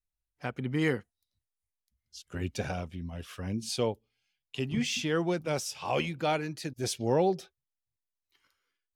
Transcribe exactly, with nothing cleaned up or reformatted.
Happy to be here. It's great to have you, my friend. So can you share with us how you got into this world?